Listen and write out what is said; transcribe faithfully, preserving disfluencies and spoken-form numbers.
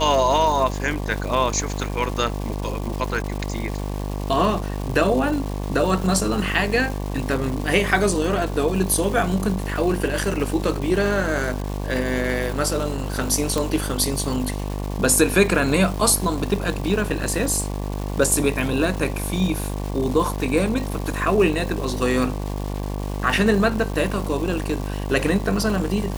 اه فهمتك. اه شفت الحوار ده في مق- مقاطع يوتيوب كتير. اه دون دوت مثلا حاجة انت م- هي حاجة صغيرة قد عقلة صابع ممكن تتحول في الاخر لفوطة كبيرة، آه مثلا خمسين سنتي في خمسين سنتي. بس الفكرة ان هي اصلا بتبقى كبيرة في الاساس، بس بيتعمل لها تجفيف وضغط جامد فبتتحول ان هي تبقى صغيرة عشان المادة بتاعتها قابلة لكده. لكن انت مثلا لما تيجي